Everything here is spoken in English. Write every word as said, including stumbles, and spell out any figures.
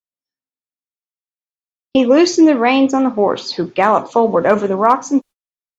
He loosened the reins on the horse, who galloped forward over the rocks and